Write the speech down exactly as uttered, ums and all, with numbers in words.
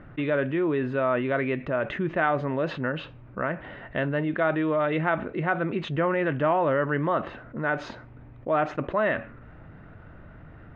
you got to do is uh, you got to get uh, two thousand listeners, right? And then you got to uh, you have you have them each donate a dollar every month, and that's well, that's the plan.